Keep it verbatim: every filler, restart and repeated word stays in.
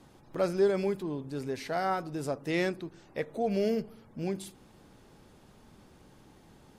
O brasileiro é muito desleixado, desatento, é comum muitos